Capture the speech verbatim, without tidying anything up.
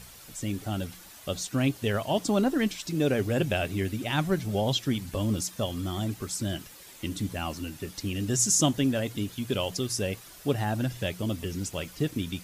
same kind of, of strength there. Also, another interesting note I read about here, the average Wall Street bonus fell nine percent in two thousand fifteen. And this is something that I think you could also say would have an effect on a business like Tiffany,